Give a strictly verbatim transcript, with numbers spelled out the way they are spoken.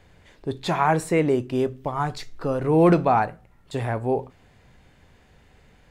तो चार से लेके पाँच करोड़ बार जो है वो